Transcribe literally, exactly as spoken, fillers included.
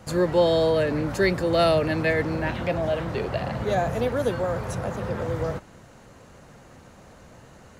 miserable and drink alone, and they're not going to let him do that. Yeah, and it really worked. I think it really worked.